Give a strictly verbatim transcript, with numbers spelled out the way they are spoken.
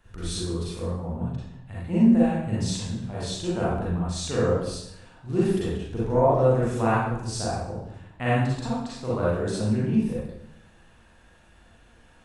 Pursuers for a moment, and in that instant I stood up in my stirrups, lifted the broad leather flap of the saddle, and tucked the letters underneath it.